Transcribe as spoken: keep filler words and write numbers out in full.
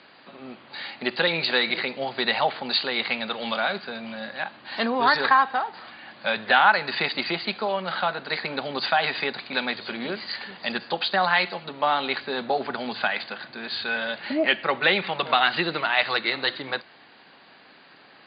in de trainingsweken ging ongeveer de helft van de sleeën gingen er onderuit. En, uh, ja. en hoe hard dus, uh, gaat dat? Uh, daar in de vijftig vijftig cone gaat het richting de honderdvijfenveertig kilometer per uur. En de topsnelheid op de baan ligt uh, boven de honderdvijftig. Dus uh, het probleem van de baan zit er hem eigenlijk in dat je met